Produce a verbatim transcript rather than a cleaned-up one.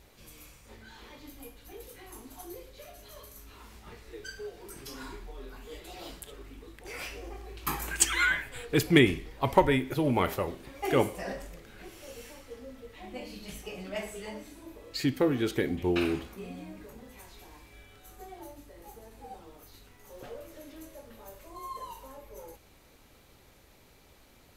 I just paid twenty pounds on this jackpot. I saved four hundred. It's me. I probably, it's all my fault. Go on. I think she's just getting restless. She's probably just getting bored. Yeah.